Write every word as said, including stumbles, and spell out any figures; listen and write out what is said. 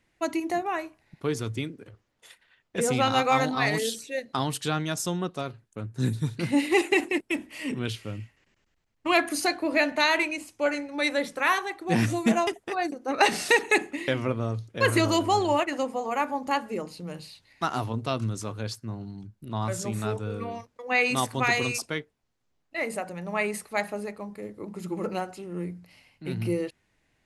O tinta vai. Pois, ao Tinder. É Eles assim, há, andam agora, há, não há é? uns, Desse jeito. há uns que já ameaçam matar. Pronto. Mas pronto. Não é por se acorrentarem e se porem no meio da estrada que vão resolver alguma coisa, tá bem? É verdade, é Mas eu verdade, dou é verdade. valor, eu dou valor à vontade deles, mas, Não, à vontade, mas ao resto não, não há mas no assim fundo nada. não, não é Não há isso que ponta por onde vai. se pegue. É exatamente, não é isso que vai fazer com que, com que os governantes e, e Uhum. que